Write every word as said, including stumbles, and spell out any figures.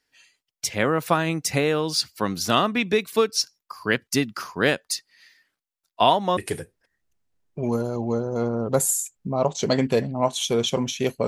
Terrifying tales from zombie Bigfoot's cryptid crypt. All month كده و... وبس ما رحتش اماكن تاني، ما رحتش شرم الشيخ